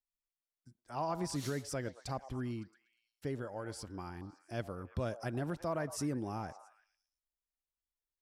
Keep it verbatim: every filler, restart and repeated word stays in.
obviously Drake's like a top three favorite artist of mine ever, but I never thought I'd see him live.